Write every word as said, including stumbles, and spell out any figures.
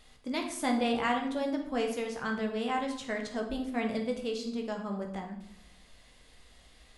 The next Sunday, Adam joined the Poysers on their way out of church, hoping for an invitation to go home with them.